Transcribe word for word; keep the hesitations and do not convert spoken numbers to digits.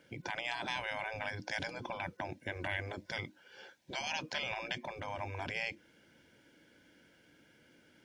தனியாக விவரங்களை தெரிந்து கொள்ளட்டும் என்ற எண்ணத்தில் தூரத்தில் நொண்டிக் கொண்டு வரும் நரியை